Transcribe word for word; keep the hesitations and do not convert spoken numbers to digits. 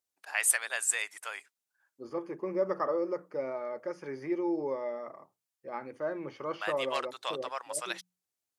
انت عايز تعملها ازاي دي طيب؟ بالضبط، يكون جايب لك عربية يقول لك كسر زيرو يعني فاهم، مش ما رشّة دي ولا برضه تعتبر مصالح